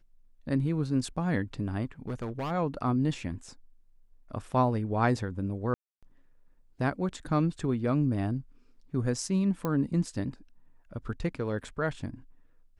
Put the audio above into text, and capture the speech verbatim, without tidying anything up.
and he was inspired tonight with a wild omniscience, a folly wiser than the world, that which comes to a young man who has seen for an instant a particular expression,